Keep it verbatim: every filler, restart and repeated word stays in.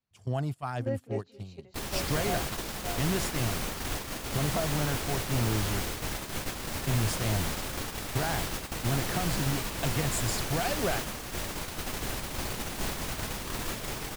twenty-five and fourteen. Straight up. In the standings. twenty-five winners, fourteen losers. In the standings. Brad, when it comes to the, against the spread record,